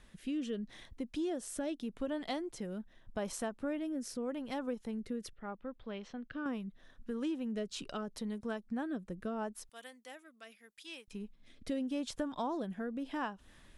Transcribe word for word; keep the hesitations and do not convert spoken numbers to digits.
Fusion, the P S Psyche put an end to by separating and sorting everything to its proper place and kind, believing that she ought to neglect none of the gods, but endeavor by her piety to engage them all in her behalf.